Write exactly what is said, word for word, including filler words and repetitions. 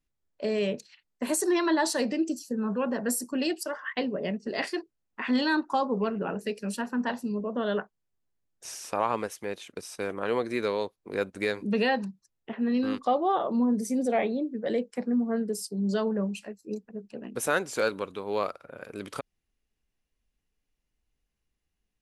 آه، تحس ان هي ملهاش ايدنتيتي في الموضوع ده. بس الكليه بصراحه حلوه يعني في الاخر. احنا لنا نقابه برضو على فكره، مش عارفه انت عارف الموضوع ده ولا لا. الصراحة ما سمعتش، بس معلومة جديدة اهو، بجد جامد. بجد احنا لينا مم. نقابه مهندسين زراعيين، بيبقى ليك كارنيه مهندس ومزاوله ومش عارف ايه حاجات كمان. بس عندي سؤال برضو، هو اللي بيتخرج